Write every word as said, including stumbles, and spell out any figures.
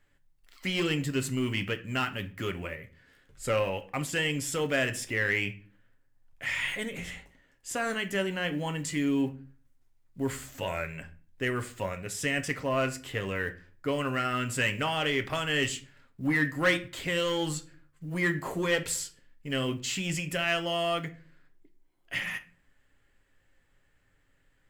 feeling to this movie, but not in a good way. So I'm saying So Bad It's Scary. And it, Silent Night, Deadly Night one and two were fun. They were fun. The Santa Claus killer going around saying naughty, punish, weird, great kills, weird quips, you know, cheesy dialogue.